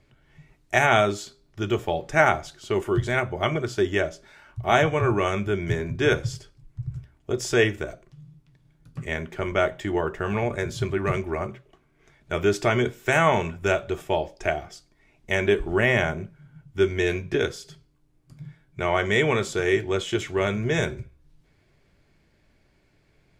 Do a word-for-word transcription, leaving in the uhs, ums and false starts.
as the default task. So for example, I'm going to say, yes, I want to run the min dist. Let's save that and come back to our terminal and simply run grunt. Now this time it found that default task and it ran the min dist. Now I may want to say, let's just run min.